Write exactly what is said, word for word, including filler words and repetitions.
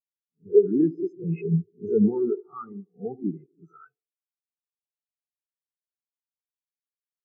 The rear suspension is a more refined multi-link design.